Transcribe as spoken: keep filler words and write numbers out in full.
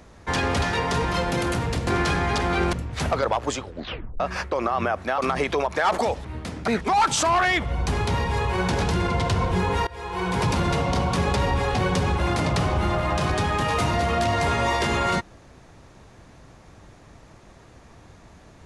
अगर बापूजी को तो ना मैं अपने आप, ना ही तुम अपने आप को। Not sorry!